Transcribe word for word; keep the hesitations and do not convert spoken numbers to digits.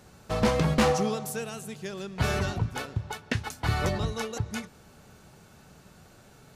Čuvam se raznih elemenata od maloletnih